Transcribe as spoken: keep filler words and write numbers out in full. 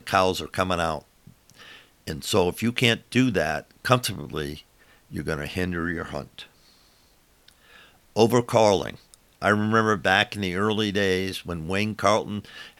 cows are coming out. And so if you can't do that comfortably, you're going to hinder your hunt. Overcalling. I remember back in the early days when Wayne Carlton